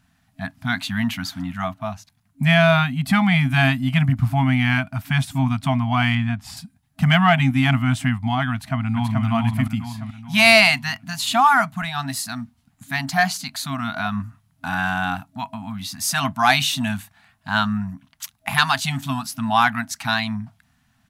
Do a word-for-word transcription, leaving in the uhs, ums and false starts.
it perks your interest when you drive past. Now, you tell me that you're going to be performing at a festival that's on the way that's commemorating the anniversary of migrants coming to Northern in the nineteen fifties. Yeah, the, the Shire are putting on this um, fantastic sort of um, uh, what, what was it, celebration of um, how much influence the migrants came